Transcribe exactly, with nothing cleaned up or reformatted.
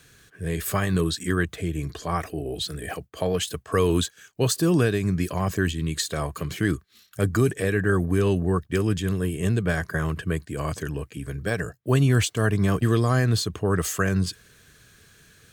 They find those irritating plot holes and they help polish the prose while still letting the author's unique style come through. A good editor will work diligently in the background to make the author look even better. When you're starting out, you rely on the support of friends.